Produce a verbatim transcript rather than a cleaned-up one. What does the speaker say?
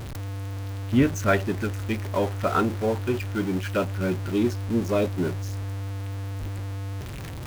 Hier zeichnete Frick auch verantwortlich für den Stadtteil Dresden-Seidnitz.